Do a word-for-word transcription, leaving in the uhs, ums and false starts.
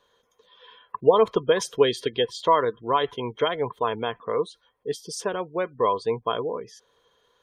One of the best ways to get started writing Dragonfly macros is to set up web browsing by voice.